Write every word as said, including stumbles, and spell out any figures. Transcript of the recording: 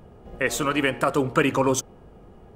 E sono diventato un pericoloso